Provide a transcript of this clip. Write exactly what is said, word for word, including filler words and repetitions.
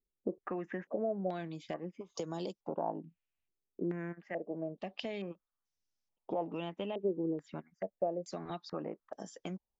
Lo que busca es como modernizar el sistema electoral. Mm, se argumenta que, que algunas de las regulaciones actuales son obsoletas.